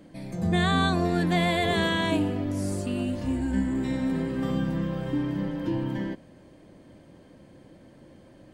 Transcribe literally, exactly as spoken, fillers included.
Now that I see you.